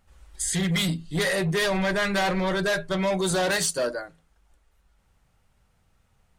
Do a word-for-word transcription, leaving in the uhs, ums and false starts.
فیبی، یه عده اومدن در موردت به ما گزارش دادن.